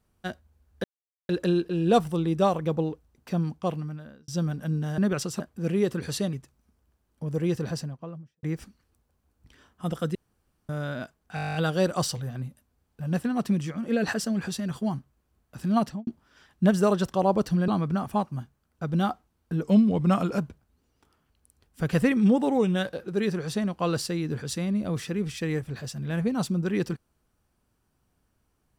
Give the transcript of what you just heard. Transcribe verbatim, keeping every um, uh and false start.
اللفظ اللي دار قبل كم قرن من الزمن أن النبي عليه الصلاة والسلام ذرية الحسين وذرية الحسن يقال لهم الشريف، هذا قد على غير أصل، يعني لأن اثنيناتهم يرجعون إلى الحسن والحسين إخوان، اثنيناتهم نفس درجة قرابتهم للإمام، أبناء فاطمة، أبناء الأم وأبناء الأب. فكثير مو ضروري أن ذرية الحسين يقال للسيد الحسيني أو الشريف الشريف الحسني، لأن في ناس من ذرية